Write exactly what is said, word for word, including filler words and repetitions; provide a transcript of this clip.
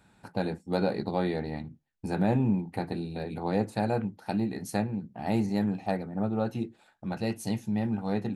اختلف، بدأ يتغير يعني. زمان كانت ال- الهوايات فعلا تخلي الإنسان عايز يعمل حاجة، بينما دلوقتي لما تلاقي تسعين في المية من الهوايات